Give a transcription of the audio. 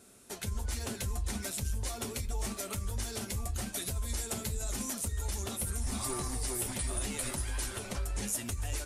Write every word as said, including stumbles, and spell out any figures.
Que no quiere luz, me susurra al oído, agarrándome la nuca. Que ella vive la vida dulce como la fruta.